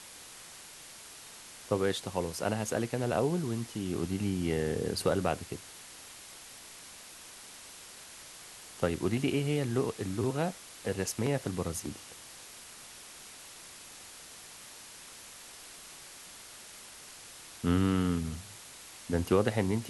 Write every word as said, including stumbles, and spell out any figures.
طب قشطة خلاص، انا هسألك انا الاول وانتي قولي لي آه، سؤال بعد كده. طيب قولي لي ايه هي اللغ- اللغة الرسمية في البرازيل؟ امم ده انت واضح ان انت